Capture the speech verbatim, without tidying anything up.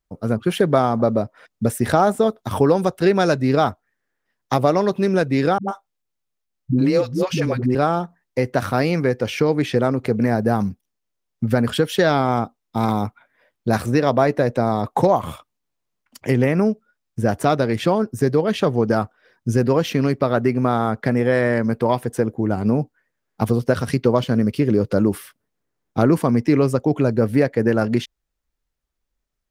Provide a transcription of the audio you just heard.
אז אני חושב שבשיחה הזאת, אנחנו לא מוותרים על הדירה, אבל לא נותנים לדירה להיות זו שמגדירה את החיים ואת השווי שלנו כבני אדם. ואני חושב שלהחזיר הביתה את הכוח אלינו, זה הצעד הראשון, זה דורש עבודה, זה דורש שינוי פרדיגמה כנראה מטורף אצל כולנו, אבל זאת איך הכי טובה שאני מכיר להיות אלוף. האלוף אמיתי לא זקוק לגביע כדי להרגיש